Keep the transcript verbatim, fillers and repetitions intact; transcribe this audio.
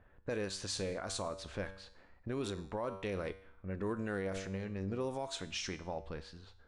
That is to say, I saw its effects, and it was in broad daylight, on an ordinary afternoon, in the middle of Oxford Street of all places.